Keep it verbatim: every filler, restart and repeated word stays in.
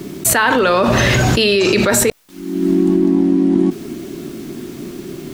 y, y pues sí.